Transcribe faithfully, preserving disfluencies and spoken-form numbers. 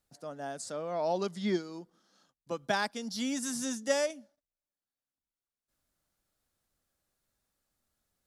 on that. So are all of you. But back in Jesus' day,